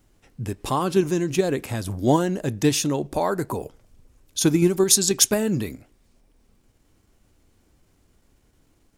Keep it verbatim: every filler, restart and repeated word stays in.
The positive energetic has one additional particle. So the universe is expanding.